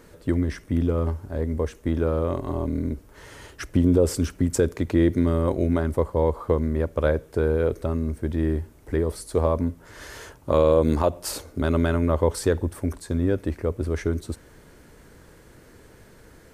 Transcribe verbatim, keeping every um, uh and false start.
Junge Spieler, Eigenbauspieler ähm, spielen lassen, Spielzeit gegeben, äh, um einfach auch äh, mehr Breite dann für die Playoffs zu haben. Ähm, hat meiner Meinung nach auch sehr gut funktioniert. Ich glaube, es war schön zu sehen.